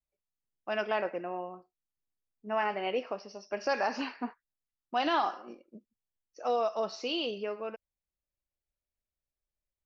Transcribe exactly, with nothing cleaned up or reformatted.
Bueno, claro que no, no van a tener hijos esas personas. Bueno, o, o sí, yo